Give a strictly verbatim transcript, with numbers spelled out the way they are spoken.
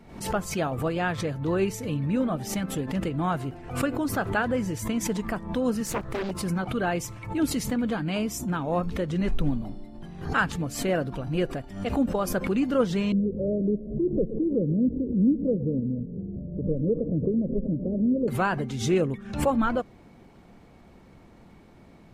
espacial Voyager dois, em mil novecentos e oitenta e nove, foi constatada a existência de quatorze satélites naturais e um sistema de anéis na órbita de Netuno. A atmosfera do planeta é composta por hidrogênio, hélio e possivelmente nitrogênio. O planeta contém uma porcentagem elevada de gelo formado a